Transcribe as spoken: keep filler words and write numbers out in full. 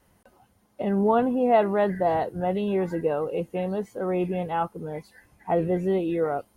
And when he had read that, many years ago, a famous Arabian alchemist had visited Europe.